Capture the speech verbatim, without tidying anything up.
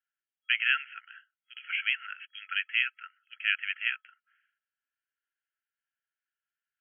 Begränsa mig och då försvinner spontaniteten och kreativiteten.